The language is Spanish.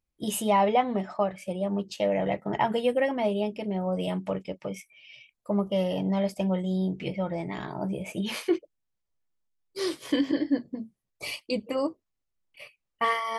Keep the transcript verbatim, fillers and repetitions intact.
Y si hablan mejor, sería muy chévere hablar con, aunque yo creo que me dirían que me odian porque pues como que no los tengo limpios, ordenados y así. ¿Y tú?